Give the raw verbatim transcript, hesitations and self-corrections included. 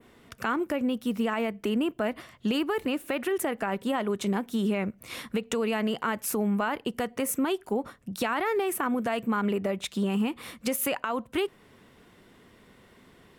काम करने की रियायत देने पर लेबर ने फेडरल सरकार की आलोचना की है। विक्टोरिया ने आज सोमवार इकतीस मई को ग्यारह नए सामुदायिक मामले दर्ज किए हैं, जिससे आउटब्रेक